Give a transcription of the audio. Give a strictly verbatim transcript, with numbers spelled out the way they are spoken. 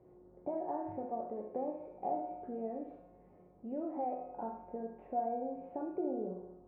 Tell us about the best experience you had after trying something new.